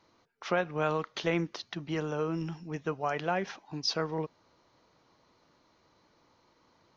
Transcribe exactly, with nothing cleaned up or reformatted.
Treadwell claimed to be alone with the wildlife on several occasions.